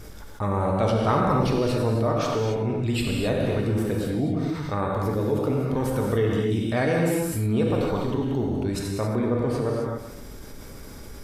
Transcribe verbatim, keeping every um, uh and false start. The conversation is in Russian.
А, даже там получилось он так, что ну, лично я переводил статью а, под заголовком «Просто Брэди и Арианс не подходят друг к другу». То есть там были вопросы...